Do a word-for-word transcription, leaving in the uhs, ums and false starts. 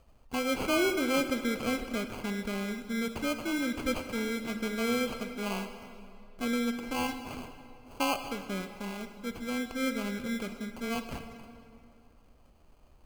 I will show you the work of these earthquakes someday in the tilting and twisting of the layers of rock, and in the cracks, faults of their falls which run through them in different directions.